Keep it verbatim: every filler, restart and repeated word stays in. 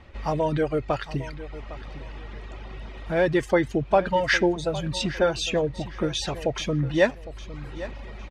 avant de repartir. Hein, des fois, il ne faut pas grand-chose dans une situation pour que ça fonctionne bien.